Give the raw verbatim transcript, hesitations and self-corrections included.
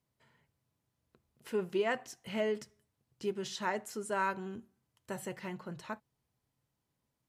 für wert hält, dir Bescheid zu sagen, dass er keinen Kontakt